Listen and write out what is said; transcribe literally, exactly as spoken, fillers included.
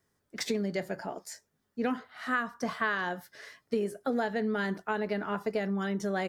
extremely difficult. You don't have to have these eleven month on again, off again, wanting to like